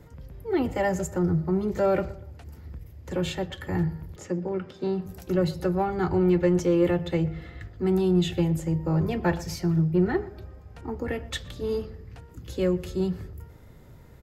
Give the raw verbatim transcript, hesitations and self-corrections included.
No i teraz został nam pomidor, troszeczkę cebulki. Ilość dowolna, u mnie będzie jej raczej mniej niż więcej, bo nie bardzo się lubimy. Ogóreczki, kiełki.